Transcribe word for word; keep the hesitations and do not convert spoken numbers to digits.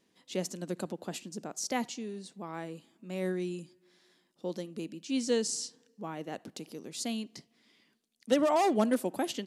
She asked another couple questions about statues, why Mary holding baby Jesus, why that particular saint. They were all wonderful questions.